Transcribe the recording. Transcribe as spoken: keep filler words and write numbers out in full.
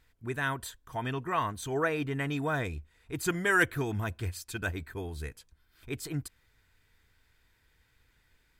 without communal grants or aid in any way. It's a miracle, my guest today calls it. It's in